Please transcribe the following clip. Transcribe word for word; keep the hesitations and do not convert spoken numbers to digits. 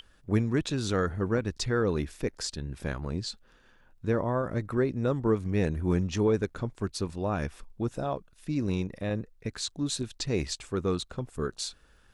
When riches are hereditarily fixed in families, there are a great number of men who enjoy the comforts of life without feeling an exclusive taste for those comforts.